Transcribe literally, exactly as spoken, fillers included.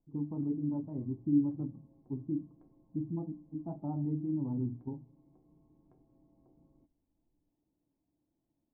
के ऊपर बेटिंग करता है, उसकी मतलब उसकी किस्मत इतना साथ देती है ना भाई उसको।